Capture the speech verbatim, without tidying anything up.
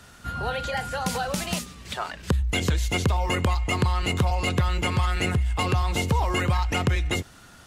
Let me kill that song, boy. What we need? Time. This is the story about the man called the Ganja Man. A long story about the big.